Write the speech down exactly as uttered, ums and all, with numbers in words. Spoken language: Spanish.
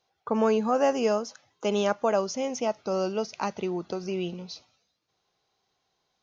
Como Hijo de Dios, tenía por esencia todos los atributos divinos.